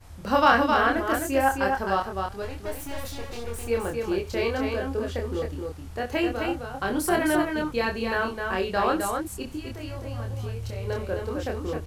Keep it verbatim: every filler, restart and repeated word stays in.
भवान् मानकस्य अथवा त्वरितस्य शिपिङ्गस्य मध्ये चयनं कर्तुं शक्नोति। तथैव अनुसरणम् इत्यादीनां ऐड-ऑन्स् इत्येतयोः मध्ये चयनं कर्तुं शक्नोति।